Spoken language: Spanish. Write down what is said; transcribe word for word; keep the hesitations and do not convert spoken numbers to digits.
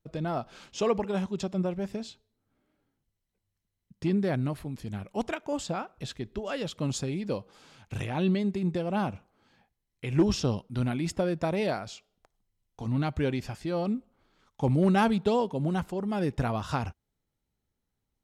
nada, solo porque las escuchas tantas veces, tiende a no funcionar. Otra cosa es que tú hayas conseguido realmente integrar el uso de una lista de tareas con una priorización como un hábito o como una forma de trabajar.